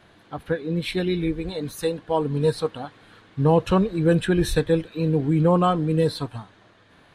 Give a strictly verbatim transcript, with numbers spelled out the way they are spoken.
After initially living in Saint Paul, Minnesota, Norton eventually settled in Winona, Minnesota.